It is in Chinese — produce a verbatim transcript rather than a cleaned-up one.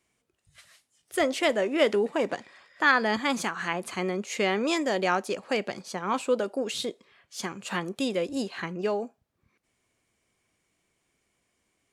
正确的阅读绘本，大人和小孩才能全面的了解绘本想要说的故事，想传递的意涵哟。